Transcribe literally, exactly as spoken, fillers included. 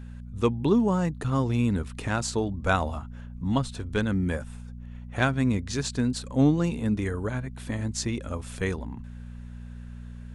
The blue-eyed Colleen of Castle Bala must have been a myth, having existence only in the erratic fancy of Phelim.